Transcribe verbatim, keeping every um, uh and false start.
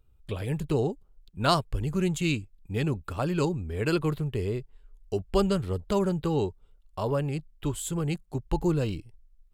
క్లయింట్తో నా పని గురించి నేను గాలిలో మేడలు కడుతుంటే, ఒప్పందం రద్దు అవడంతో అవన్నీ తుస్సుమని కుప్పకూలాయి.